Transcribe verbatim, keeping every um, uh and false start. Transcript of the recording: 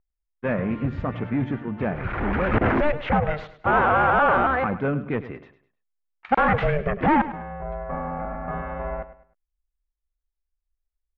Today is such a beautiful day. The weather... Specialist. I don't get it.